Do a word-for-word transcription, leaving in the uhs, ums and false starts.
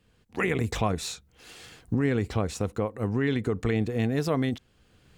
really close, really close. They've got a really good blend. And as I mentioned,